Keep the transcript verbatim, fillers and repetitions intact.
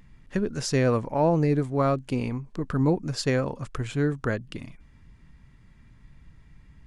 prohibit the sale of all native wild game, but promote the sale of preserve-bred game.